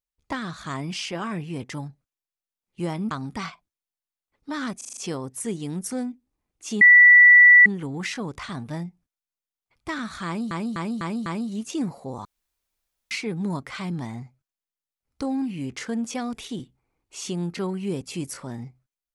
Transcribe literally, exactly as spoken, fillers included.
大寒十二月中，元唐代，腊九自迎尊，今炉受炭温。大寒寒寒寒寒一尽火，市莫开门。冬与春交替，星周月俱存。